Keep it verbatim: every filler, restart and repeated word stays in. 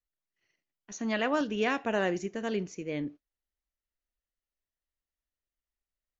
Assenyaleu el dia per a la visita de l'incident.